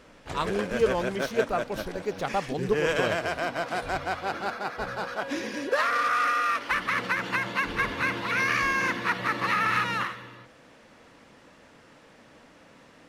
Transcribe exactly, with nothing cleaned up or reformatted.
আঙুল দিয়ে রং মিশিয়ে তারপর সেটাকে চাটা বন্ধ করতে হয়।